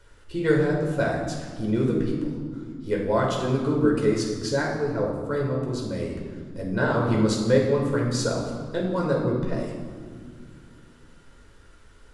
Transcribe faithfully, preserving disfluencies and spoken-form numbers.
Peter had the facts. He knew the people. He had watched in the Goober case exactly how a frame-up was made, and now he must make one for himself, and one that would pay.